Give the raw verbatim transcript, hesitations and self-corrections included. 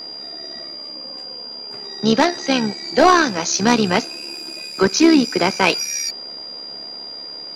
にばん線、ドアが閉まります。ご注意ください。